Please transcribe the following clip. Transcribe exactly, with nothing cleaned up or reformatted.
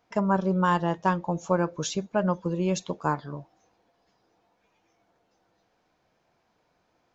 que m'arrimara tant com fóra possible no podries tocar-lo.